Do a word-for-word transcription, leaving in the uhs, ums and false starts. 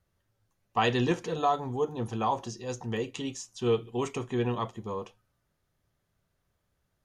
Beide Liftanlagen wurden im Verlauf des Ersten Weltkriegs zur Rohstoffgewinnung abgebaut.